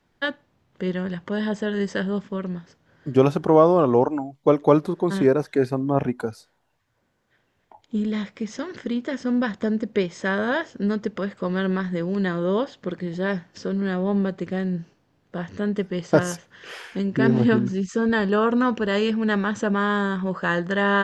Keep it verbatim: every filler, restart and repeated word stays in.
pero las puedes hacer de esas dos formas. Yo las he probado al horno. ¿Cuál, cuál tú Ah, consideras que son más ricas? y las que son fritas son bastante pesadas, no te puedes comer más de una o dos porque ya son una bomba, te caen bastante Así, pesadas. En me cambio, imagino. si son al horno, por ahí es una masa más hojaldrada